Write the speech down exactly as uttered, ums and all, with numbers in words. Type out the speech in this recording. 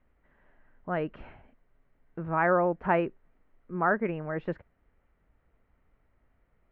like viral type marketing where it's just